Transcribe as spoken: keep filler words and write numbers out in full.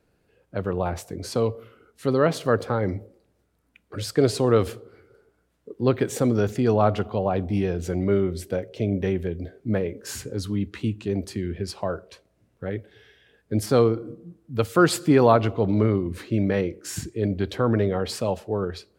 everlasting. So for the rest of our time, we're just going to sort of look at some of the theological ideas and moves that King David makes as we peek into his heart, right? And so the first theological move he makes in determining our self-worth